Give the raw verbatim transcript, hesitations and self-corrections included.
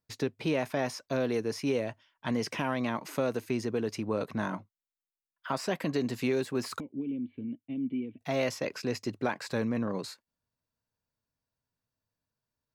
to P F S earlier this year and is carrying out further feasibility work now. Our second interview is with Scott Williamson, M D of A S X-listed Blackstone Minerals.